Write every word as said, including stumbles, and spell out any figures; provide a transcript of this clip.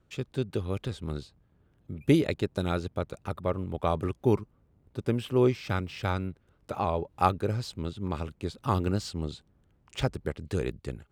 شیٚتھ تہٕ دُہأٹھس منٛز بیٚیہ اکہ تنازٕ پتہٕ اکبرن مقابلہٕ کوٚر تہٕ تٔمِس لوے شہنشاہن تہٕ آو آگرہس منٛز محل کِس آنگنس منٛز چھتہٕ پیٹھٕ دٲرِتھ دِنہٕ۔